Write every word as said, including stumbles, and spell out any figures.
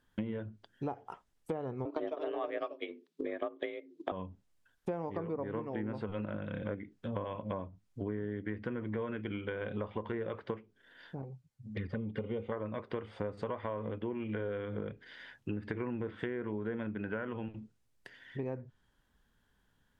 هي لا فعلا ما هو كان شغال. مثلا هو بيربي بيربي اه فعلا هو كان بير- بيربينا بيربي والله. مثلا اه اه آه، وبيهتم بالجوانب ال- الأخلاقية أكتر، فعلا. بيهتم بالتربية فعلا أكتر. فصراحة دول آه، نفتكر لهم بالخير ودايما بندعي لهم. بجد.